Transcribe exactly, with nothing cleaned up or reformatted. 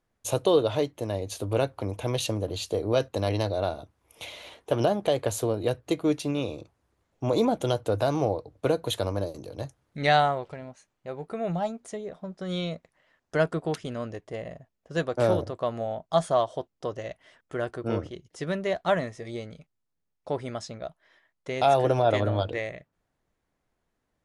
砂糖が入ってないちょっとブラックに試してみたりして、うわってなりながら、多分何回かそうやっていくうちに、もう今となってはだもうブラックしか飲めないんだよね。いやー、わかります。いや、僕も毎日本当にブラックコーヒー飲んでて、例えばうん、今日とかも朝ホットでブラックうん。コーヒー、自分であるんですよ、家に。コーヒーマシンが。で、ああ、作っ俺もある、て俺もある。飲んで、